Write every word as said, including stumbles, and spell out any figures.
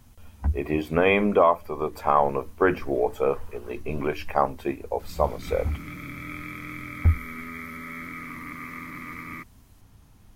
It is named after the town of Bridgwater in the English county of Somerset.